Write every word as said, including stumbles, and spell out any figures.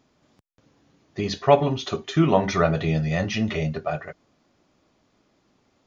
These problems took too long to remedy and the engine gained a bad reputation.